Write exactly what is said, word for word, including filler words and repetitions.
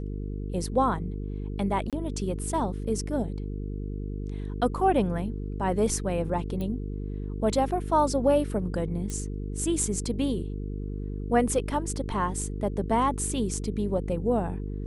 is one, and that unity itself is good. Accordingly, by this way of reckoning, whatever falls away from goodness ceases to be, whence it comes to pass that the bad cease to be what they were,